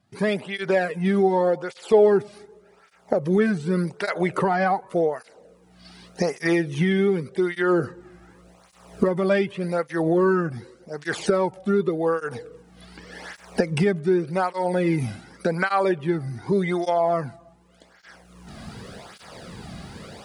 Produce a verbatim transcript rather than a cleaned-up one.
Thank you that you are the source of wisdom that we cry out for. It is you, and through your revelation of your word, of yourself through the word, that gives us not only the knowledge of who you are,